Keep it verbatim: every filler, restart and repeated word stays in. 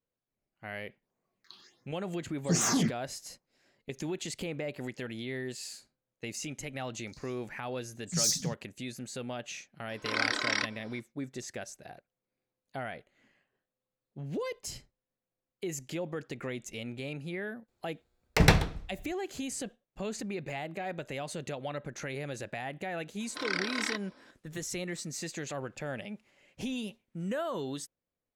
All right. One of which we've already discussed. If the witches came back every thirty years, they've seen technology improve. How has the drugstore confused them so much? All right. They launched Drug ninety-nine. We've, we've discussed that. All right. What is Gilbert the Great's end game here? Like, I feel like he's supposed to be a bad guy, but they also don't want to portray him as a bad guy. Like, he's the reason that the Sanderson sisters are returning. He knows